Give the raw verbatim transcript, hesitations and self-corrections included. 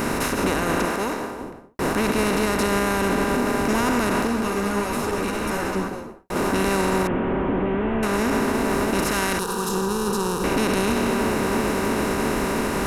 nde ardugo Brigadier General Mohammed Buba Marwa fuɗɗi ardugo lewru Janairun hitande ujunere ɗiɗi